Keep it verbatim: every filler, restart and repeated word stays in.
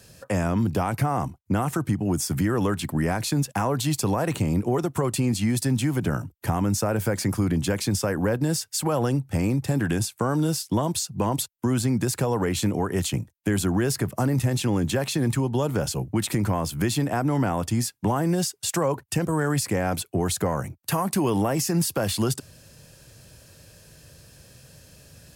M dot com. Not for people with severe allergic reactions, allergies to lidocaine, or the proteins used in Juvederm. Common side effects include injection site redness, swelling, pain, tenderness, firmness, lumps, bumps, bruising, discoloration, or itching. There's a risk of unintentional injection into a blood vessel, which can cause vision abnormalities, blindness, stroke, temporary scabs, or scarring. Talk to a licensed specialist.